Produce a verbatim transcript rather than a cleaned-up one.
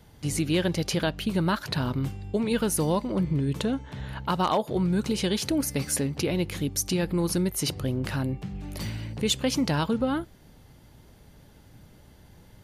die sie während der Therapie gemacht haben, um ihre Sorgen und Nöte, aber auch um mögliche Richtungswechsel, die eine Krebsdiagnose mit sich bringen kann. Wir sprechen darüber,